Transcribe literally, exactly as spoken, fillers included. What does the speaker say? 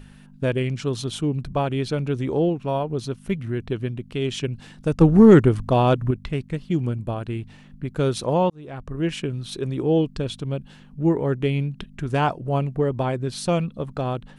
That angels assumed bodies under the old law was a figurative indication that the Word of God would take a human body, because all the apparitions in the Old Testament were ordained to that one whereby the Son of God